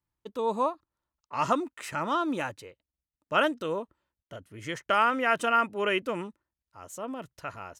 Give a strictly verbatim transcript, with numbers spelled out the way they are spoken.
हेतोः अहं क्षमां याचे, परन्तु तत् विशिष्टां याचनां पूरयितुम् असमर्थः अस्मि।